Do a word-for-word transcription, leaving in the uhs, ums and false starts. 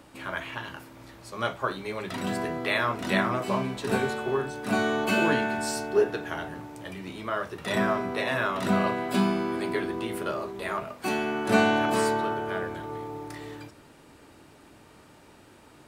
kind of half. So on that part you may want to do just a down, down, up on each of those chords, or you could split the pattern and do the E minor with the down, down, up, and then go to the D for the up, down, up.